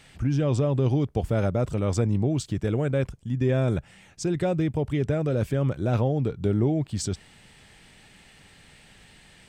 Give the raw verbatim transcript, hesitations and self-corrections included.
Plusieurs heures de route pour faire abattre leurs animaux, ce qui était loin d'être l'idéal. C'est le cas des propriétaires de la ferme La Ronde de l'Eau qui se